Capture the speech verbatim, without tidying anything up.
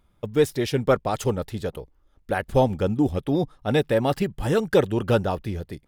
Subway station પર પાછો નથી જતો. પ્લેટફોર્મ ગંદુ હતું અને તેમાંથી ભયંકર દુર્ગંધ આવતી હતી.